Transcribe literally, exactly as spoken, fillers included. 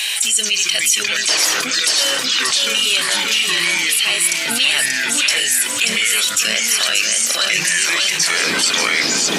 diese Meditation das Gute nähren fühlen. Das heißt, mehr Gutes in sich zu erzeugen.